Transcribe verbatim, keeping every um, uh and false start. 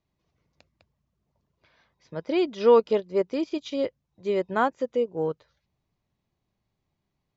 смотреть джокер две тысячи девятнадцатый год